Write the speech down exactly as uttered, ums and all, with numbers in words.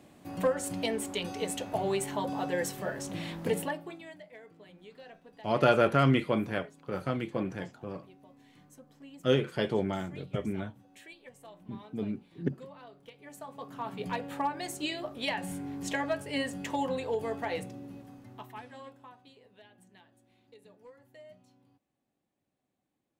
first instinct is to always help others first. But it's like when you're in the airplane, you gotta put that. อ๋อแต่แต่ถ้ามีคอนแทคแต่ถ้ามีคอนแทคก็เอ้ยใครโทรมาเดี๋ยวแป๊บนึงนะGo out, get yourself a coffee. I promise you, yes, Starbucks is totally overpriced. A five dollar coffee, that's nuts. Is it worth it?